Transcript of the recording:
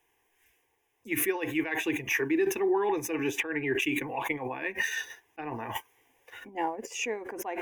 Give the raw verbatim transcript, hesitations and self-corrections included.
you feel like you've actually contributed to the world instead of just turning your cheek and walking away. I don't know. No, it's true, because, like,